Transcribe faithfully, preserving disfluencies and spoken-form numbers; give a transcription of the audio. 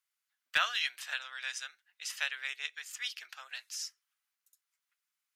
Belgian federalism is federated with three components.